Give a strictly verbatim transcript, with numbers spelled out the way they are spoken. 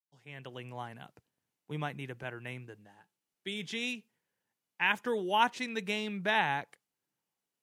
handling lineup. We might need a better name than that. B G, after watching the game back,